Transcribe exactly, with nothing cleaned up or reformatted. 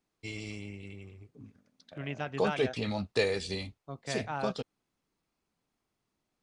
eh, L'Unità contro i d'Italia? piemontesi. Ok, Sì, ah, contro